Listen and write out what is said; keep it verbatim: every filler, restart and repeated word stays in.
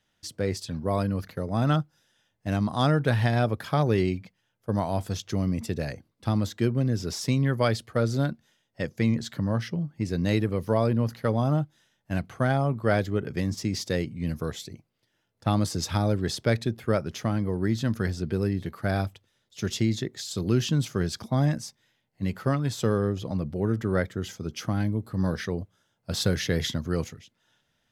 It's based in Raleigh, North Carolina, and I'm honored to have a colleague from our office join me today. Thomas Goodwin is a Senior Vice President at Phoenix Commercial. He's a native of Raleigh, North Carolina, and a proud graduate of N C State University. Thomas is highly respected throughout the Triangle region for his ability to craft strategic solutions for his clients, and he currently serves on the board of directors for the Triangle Commercial Association of Realtors.